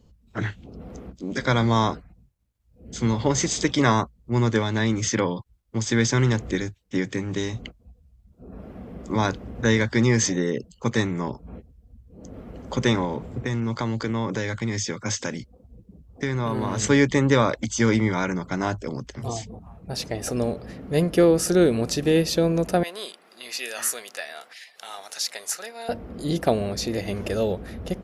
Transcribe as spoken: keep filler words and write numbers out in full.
だからまあ、その本質的なものではないにしろ、モチベーションになってるっていう点で、まあ、大学入試で古典の、古典を、古典の科目の大学入試を課したりっていうのはまあ、そううん。いう点では一応意味はあるのかなって思ってまあ、す。確かにその勉強するモチベーションのために入試で出すみたいな。ああ、まあ確かにそれはいいかもしれへんけど、結